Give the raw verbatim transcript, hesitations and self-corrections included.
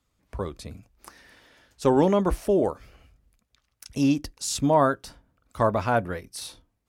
protein. So rule number four, eat smart carbohydrates.